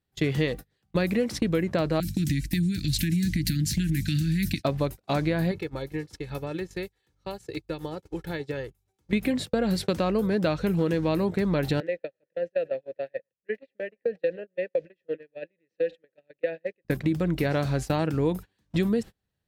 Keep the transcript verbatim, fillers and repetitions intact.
हैं। माइग्रेंट्स की बड़ी तादाद को देखते हुए ऑस्ट्रेलिया के चांसलर ने कहा है कि अब वक्त आ गया है कि माइग्रेंट्स के हवाले से खास इकदाम उठाए जाएं। वीकेंड्स पर अस्पतालों में दाखिल होने वालों के मर जाने का खतरा ज्यादा होता है। ब्रिटिश मेडिकल जर्नल में पब्लिश होने वाली रिसर्च में कहा गया है कि तकरीबन ग्यारह हजार लोग जुम्मे